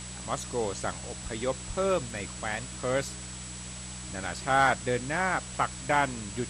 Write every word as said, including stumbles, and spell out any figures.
มอสโกสั่งอพยพเพิ่มในแคว้นเคิร์สนานาชาติเดินหน้าผลักดันหยุด